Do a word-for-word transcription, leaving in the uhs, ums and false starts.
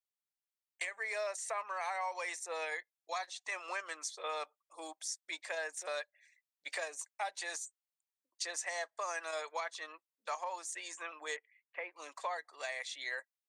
every uh, summer I always uh, watch them women's uh, hoops because uh, because I just just had fun uh, watching the whole season with Caitlin Clark last year.